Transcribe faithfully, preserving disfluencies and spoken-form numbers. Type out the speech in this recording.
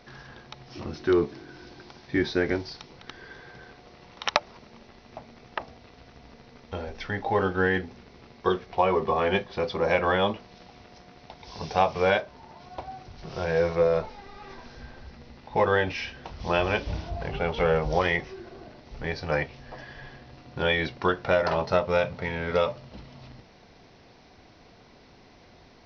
Let's do a few seconds. Uh, three quarter grade birch plywood behind it, because that's what I had around. On top of that, I have a quarter inch laminate. Actually, I'm sorry, one eighth masonite. Then I used brick pattern on top of that and painted it up.